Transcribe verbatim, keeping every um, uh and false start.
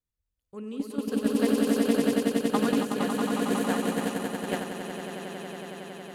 انیس سو ستتر